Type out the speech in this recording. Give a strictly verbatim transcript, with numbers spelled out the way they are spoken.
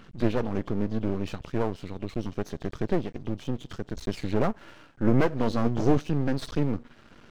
déjà dans les comédies de Richard Pryor ou ce genre de choses, en fait, c'était traité. Il y avait d'autres films qui traitaient de ces sujets-là. Le mettre dans un gros film mainstream